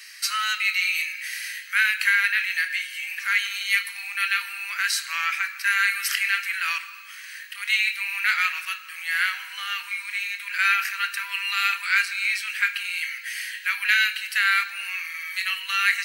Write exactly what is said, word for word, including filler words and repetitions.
صابرين ما كان لنبي أن يكون له أسرى حتى يثخن في الأرض تريدون عرض الدنيا والله يريد الآخرة والله عزيز حكيم لولا كتاب من الله